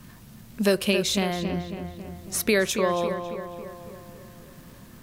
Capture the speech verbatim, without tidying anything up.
vocation, vocation spiritual, spiritual